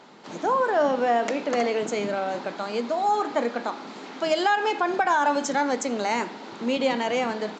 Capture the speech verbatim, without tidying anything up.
ஏதோ ஒரு வீட்டு வேலைகள் செய்கிறவங்க இருக்கட்டும், ஏதோ ஒருத்தர் இருக்கட்டும், இப்போ எல்லாருமே பண்பட ஆரம்பிச்சிடான்னு வச்சுங்களேன், மீடியா நிறைய வந்துடுச்சு.